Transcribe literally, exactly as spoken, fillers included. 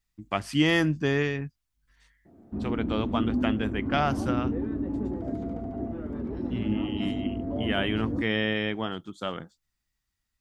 impacientes, sobre todo cuando están desde casa. Y, y hay unos que, bueno, tú sabes,